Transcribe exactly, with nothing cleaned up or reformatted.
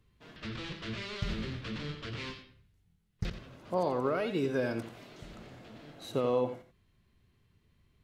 Alrighty then. So